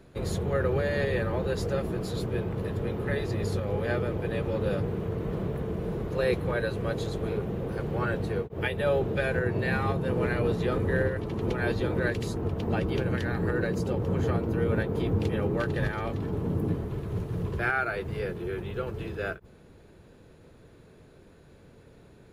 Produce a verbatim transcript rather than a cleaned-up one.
squared away and all this stuff. It's just been it's been crazy, so we haven't been able to play quite as much as we have wanted to. I know better now than when I was younger. When I was younger, I'd like even if I got hurt, I'd still push on through and I'd keep, you know, working out. Bad idea, dude. You don't do that.